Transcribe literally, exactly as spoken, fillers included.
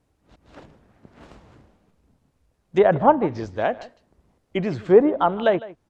The advantage is that it is very unlikely